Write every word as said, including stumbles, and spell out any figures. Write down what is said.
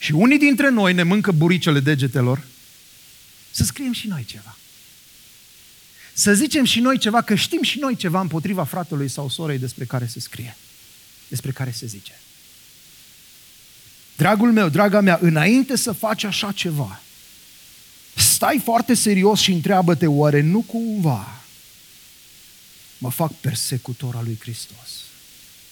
și unii dintre noi ne mâncă buricele degetelor, să scriem și noi ceva. Să zicem și noi ceva, că știm și noi ceva împotriva fratelui sau sorei despre care se scrie, despre care se zice. Dragul meu, draga mea, înainte să faci așa ceva, stai foarte serios și întreabă-te, oare nu cumva mă fac persecutor al lui Hristos?